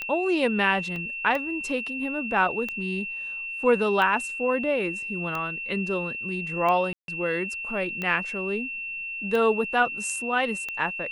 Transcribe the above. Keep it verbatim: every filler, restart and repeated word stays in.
Only imagine, I've been taking him about with me for the last four days, he went on, indolently drawling his words quite naturally, though without the slightest affectation.